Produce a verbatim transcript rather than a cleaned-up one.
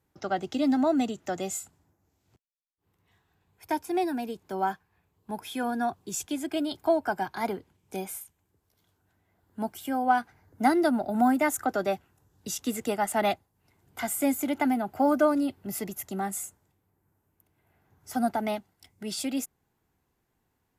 ことができるのもメリットです。二つ目のメリットは、目標の意識づけに効果があるです。目標は何度も思い出すことで意識づけがされ、達成するための行動に結びつきます。そのため、ウィッシュリスト